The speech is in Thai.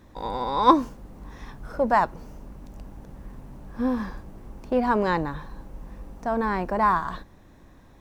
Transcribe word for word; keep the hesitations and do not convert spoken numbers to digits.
อ๋อคือแบบที่ทำงานนะเจ้านายก็ด่า